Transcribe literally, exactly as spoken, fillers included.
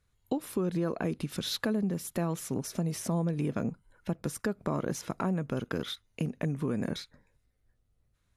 of voordeel uit die verskillende stelsels van die samelewing wat beskikbaar is vir ander burgers en inwoners.